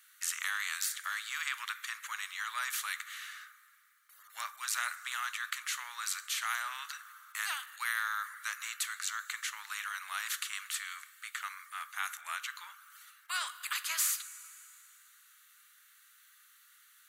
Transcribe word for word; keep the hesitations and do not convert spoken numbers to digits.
these areas. Are you able to pinpoint in your life, like, what was that beyond your control as a child, and yeah. where that need to exert control later in life came to become uh, pathological? Well, I guess